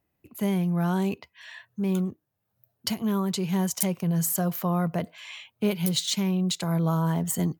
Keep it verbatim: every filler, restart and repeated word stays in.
thing, right? I mean, technology has taken us so far, but it has changed our lives. And